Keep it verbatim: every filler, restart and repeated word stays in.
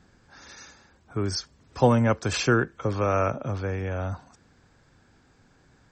who's pulling up the shirt of a of a uh,